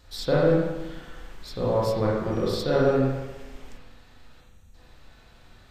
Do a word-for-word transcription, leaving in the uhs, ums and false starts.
seven. So I'll select Windows seven.